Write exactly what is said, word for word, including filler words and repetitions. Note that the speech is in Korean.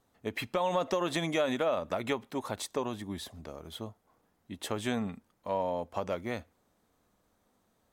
예, 빗방울만 떨어지는 게 아니라 낙엽도 같이 떨어지고 있습니다. 그래서 이 젖은 어, 바닥에